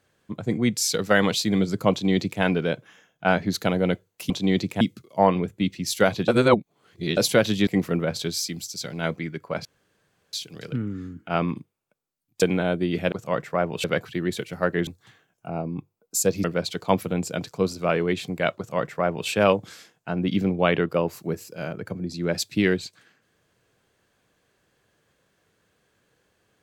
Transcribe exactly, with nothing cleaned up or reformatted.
I think we'd sort of very much seen him as the continuity candidate uh, who's kind of going to continuity keep on with B P's strategy. Although a strategy looking for investors seems to sort of now be the question, really. Mm. Um, then uh, the head with arch rival of equity researcher Hargreaves um, said he's investor confidence and to close the valuation gap with arch rival Shell and the even wider gulf with uh, the company's U S peers.